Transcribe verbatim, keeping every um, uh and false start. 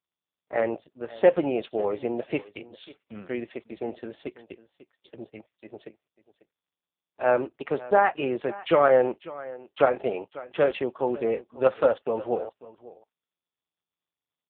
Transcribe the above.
And the Seven Years' War is in the fifties, mm. through the fifties into the sixties, seventeen fifties and sixties. Um, because that is a giant, giant thing. Churchill called it the First World War.